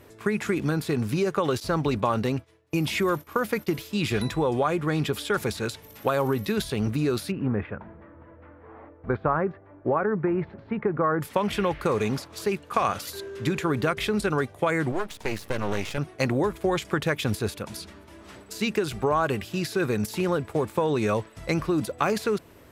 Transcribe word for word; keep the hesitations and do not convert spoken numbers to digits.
Pre-treatments in vehicle assembly bonding ensure perfect adhesion to a wide range of surfaces while reducing V O C emissions. Besides, water-based Sikagard functional coatings save costs due to reductions in required workspace ventilation and workforce protection systems. Sika's broad adhesive and sealant portfolio includes I S O